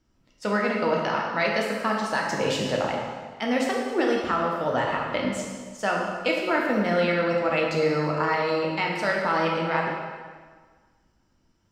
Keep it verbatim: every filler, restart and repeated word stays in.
So we're going to go with that, right? The subconscious activation divide. And there's something really powerful that happens. So if you are familiar with what I do, I am certified in rapid